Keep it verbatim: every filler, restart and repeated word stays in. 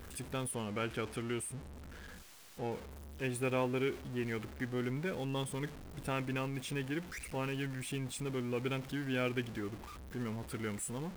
Bittikten sonra belki hatırlıyorsun. O ejderhaları yeniyorduk bir bölümde. Ondan sonra bir tane binanın içine girip kütüphane gibi bir şeyin içinde böyle labirent gibi bir yerde gidiyorduk. Bilmiyorum hatırlıyor musun ama.